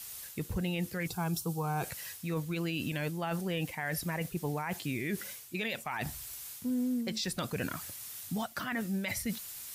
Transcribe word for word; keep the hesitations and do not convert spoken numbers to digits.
you're putting in three times the work, you're really, you know, lovely and charismatic, people like you, you're going to get fired. Mm. It's just not good enough. What kind of message